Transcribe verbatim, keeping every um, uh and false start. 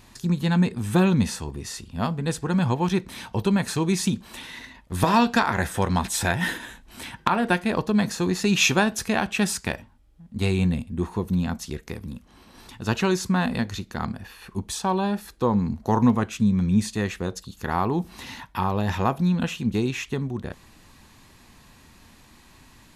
s těmi dějinami velmi souvisí. Jo? My dnes budeme hovořit o tom, jak souvisí válka a reformace, ale také o tom, jak souvisejí švédské a české dějiny duchovní a církevní. Začali jsme, jak říkáme, v Uppsale, v tom korunovačním místě švédských králů, ale hlavním naším dějištěm bude